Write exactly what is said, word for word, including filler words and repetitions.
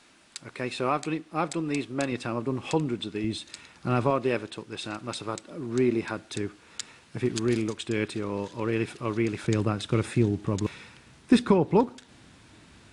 Okay, so I've done it, I've done these many a time. I've done hundreds of these, and I've hardly ever took this out unless I've had, really had to, if it really looks dirty or, or, really, or really feel that it's got a fuel problem. This core plug